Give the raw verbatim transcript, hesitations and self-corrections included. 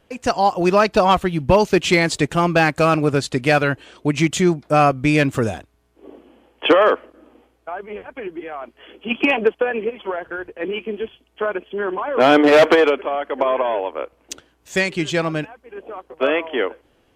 To, we'd like to offer you both a chance to come back on with us together. Would you two uh, be in for that? Sure. I'd be happy to be on. He can't defend his record, and he can just try to smear my record. I'm happy to talk about all of it. Thank you, gentlemen. I'm happy to talk about Thank all you. Of it.